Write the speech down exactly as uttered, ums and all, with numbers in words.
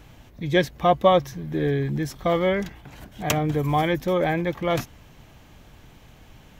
You just pop out the, this cover around the monitor and the cluster.